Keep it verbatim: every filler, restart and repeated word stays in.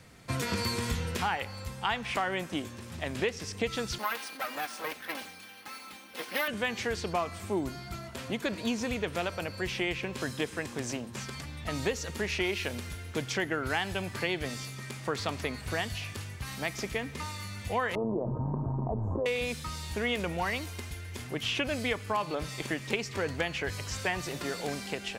Hi, I'm Sharon T, and this is Kitchen Smarts by Nestle Cream. If you're adventurous about food, you could easily develop an appreciation for different cuisines. And this appreciation could trigger random cravings for something French, Mexican, or Indian. I'd say three in the morning, which shouldn't be a problem if your taste for adventure extends into your own kitchen.